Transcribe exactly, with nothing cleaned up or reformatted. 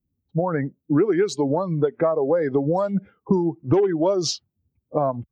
this morning really is the one that got away, the one who, though he was um,